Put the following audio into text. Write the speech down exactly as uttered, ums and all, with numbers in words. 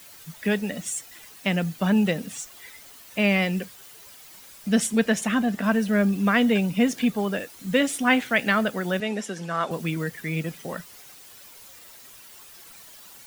goodness and abundance. And this, with the Sabbath, God is reminding his people that this life right now that we're living, this is not what we were created for.